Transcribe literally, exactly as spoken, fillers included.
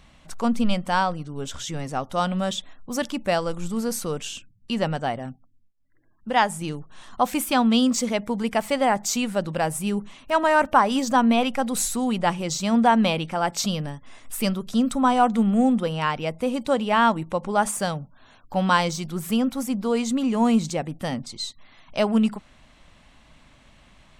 continental e duas regiões autónomas, os arquipélagos dos Açores e da Madeira. Brasil. Oficialmente, República Federativa do Brasil é o maior país da América do Sul e da região da América Latina, sendo o quinto maior do mundo em área territorial e população, com mais de duzentos e dois milhões de habitantes. É o único